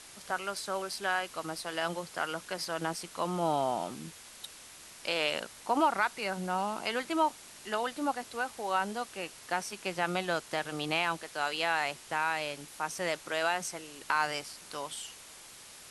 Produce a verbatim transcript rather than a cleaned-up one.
gustar los Souls-like o me suelen gustar los que son así como, eh, como rápidos, ¿no? El último, lo último que estuve jugando, que casi que ya me lo terminé, aunque todavía está en fase de prueba, es el Hades dos.